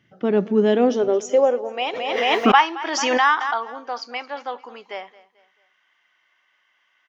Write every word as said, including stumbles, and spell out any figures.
però poderosa del seu argument, va impressionar algun dels membres del comitè.